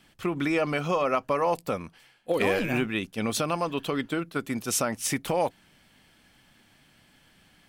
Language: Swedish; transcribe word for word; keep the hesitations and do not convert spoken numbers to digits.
problem med hörapparaten, Oj, eh, rubriken. Och sen har man då tagit ut ett intressant citat.